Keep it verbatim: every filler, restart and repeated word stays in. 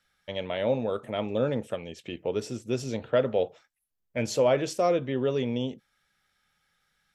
in my own work, and I'm learning from these people. This is, this is incredible. And so I just thought it'd be really neat